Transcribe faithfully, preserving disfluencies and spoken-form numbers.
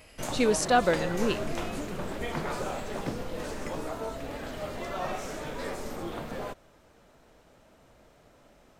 She was stubborn and weak.